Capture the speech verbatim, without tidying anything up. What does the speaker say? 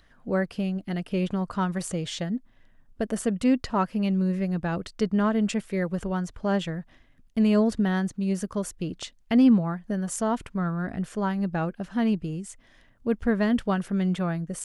working, and occasional conversation, but the subdued talking and moving about did not interfere with one's pleasure in the old man's musical speech any more than the soft murmur and flying about of honeybees would prevent one from enjoying the